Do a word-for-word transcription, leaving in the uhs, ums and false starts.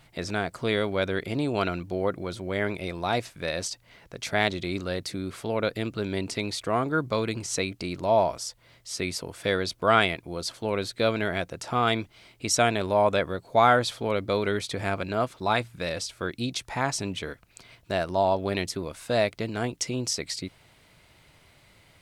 It's not clear whether anyone on board was wearing a life vest. The tragedy led to Florida implementing stronger boating safety laws. Cecil Ferris Bryant was Florida's governor at the time. He signed a law that requires Florida boaters to have enough life vests for each passenger. That law went into effect in nineteen sixty.